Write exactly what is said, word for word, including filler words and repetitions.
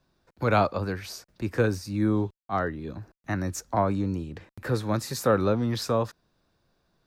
without others, because you are you, and it's all you need. Because once you start loving yourself,